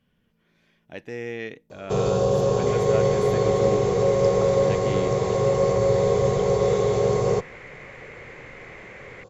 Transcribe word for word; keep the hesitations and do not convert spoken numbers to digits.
అయితే స్టార్ట్ చేస్తే కొంచెం మనకి